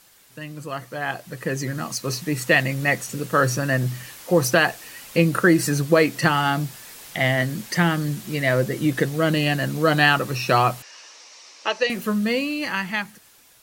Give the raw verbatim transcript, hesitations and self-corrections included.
things like that, because you're not supposed to be standing next to the person. And of course that increases wait time and time, you know, that you can run in and run out of a shop. I think for me, I have to